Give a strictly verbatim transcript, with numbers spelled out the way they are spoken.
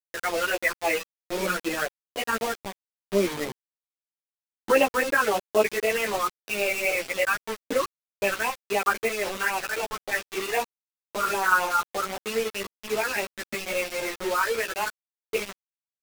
Acabo de viajar. Muy buenos días. ¿Qué tal, Borja? Muy bien. Bueno, cuéntanos, porque tenemos eh, el Erasmus Plus, ¿verdad? Y aparte una gran labor de actividad por la formación intensiva, este dual, ¿verdad?